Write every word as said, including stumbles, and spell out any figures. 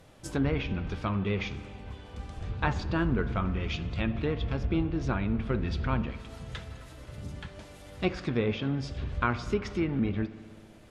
Installation of the foundation. A standard foundation template has been designed for this project. Excavations are sixteen meters